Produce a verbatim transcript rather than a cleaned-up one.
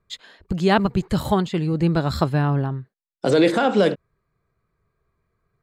פגיעה בביטחון של יהודים ברחבי העולם? אז אני חייב להגיד,